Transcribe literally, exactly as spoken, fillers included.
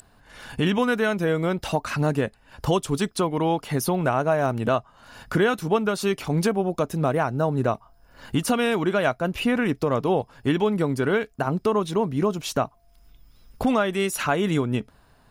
일본에 대한 대응은 더 강하게, 더 조직적으로 계속 나아가야 합니다. 그래야 두 번 다시 경제보복 같은 말이 안 나옵니다. 이참에 우리가 약간 피해를 입더라도 일본 경제를 낭떠러지로 밀어줍시다. 콩 아이디 사일이오님,